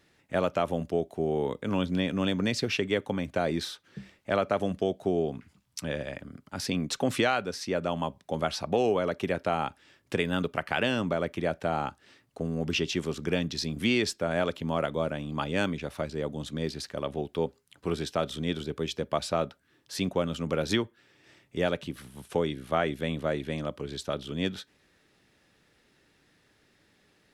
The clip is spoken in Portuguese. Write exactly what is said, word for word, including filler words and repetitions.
ela estava um pouco... Eu não, nem, não lembro nem se eu cheguei a comentar isso. Ela estava um pouco, é, assim, desconfiada se ia dar uma conversa boa. Ela queria estar tá treinando pra caramba, ela queria estar... Tá com objetivos grandes em vista, ela que mora agora em Miami, já faz aí alguns meses que ela voltou para os Estados Unidos depois de ter passado cinco anos no Brasil, e ela que foi, vai e vem, vai e vem lá para os Estados Unidos.